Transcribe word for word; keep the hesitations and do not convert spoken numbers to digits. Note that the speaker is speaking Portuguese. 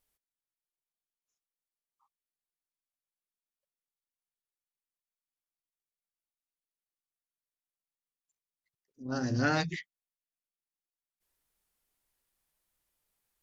Caraca.